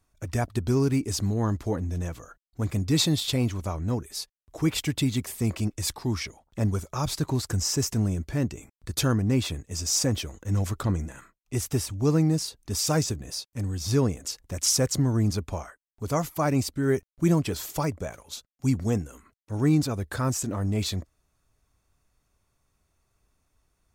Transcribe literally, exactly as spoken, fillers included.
Adaptability is more important than ever. When conditions change without notice, quick strategic thinking is crucial. And with obstacles consistently impending, determination is essential in overcoming them. It's this willingness, decisiveness, and resilience that sets Marines apart. With our fighting spirit, we don't just fight battles, we win them. Marines are the constant our nation